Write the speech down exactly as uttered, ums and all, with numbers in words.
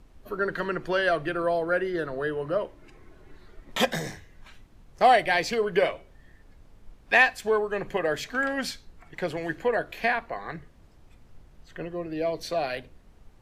If we're going to come into play, I'll get her all ready and away we'll go. All right, guys, here we go. That's where we're going to put our screws, because when we put our cap on, it's going to go to the outside.